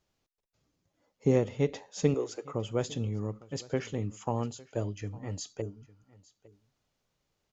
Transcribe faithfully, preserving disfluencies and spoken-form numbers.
He had hit singles across Western Europe, especially in France, Belgium and Spain.